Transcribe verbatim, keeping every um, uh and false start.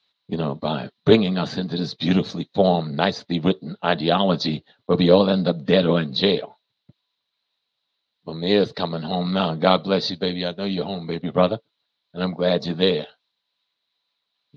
you know, by bringing us into this beautifully formed, nicely written ideology, but we all end up dead or in jail. Mamir's coming home now. God bless you, baby. I know you're home, baby brother, and I'm glad you're there.